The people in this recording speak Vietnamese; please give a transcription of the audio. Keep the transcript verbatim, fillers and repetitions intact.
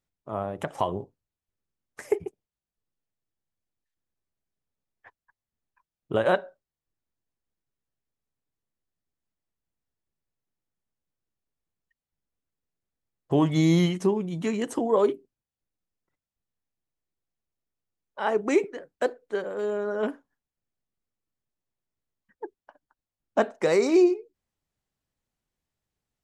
Ờ, chấp thuận. Lợi ích. Thua gì, thua gì chứ, dễ thua rồi. Ai biết. Ít uh, ích kỷ.